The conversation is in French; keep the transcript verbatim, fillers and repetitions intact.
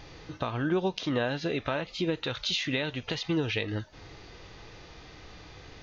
par l'urokinase et par l'activateur tissulaire du plasminogène.